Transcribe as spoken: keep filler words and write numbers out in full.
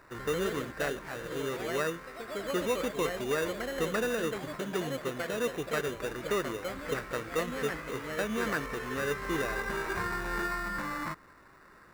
frontera oriental al río Uruguay, llevó a que Portugal tomara la decisión de intentar ocupar el territorio, que hasta entonces España mantenía descuidado.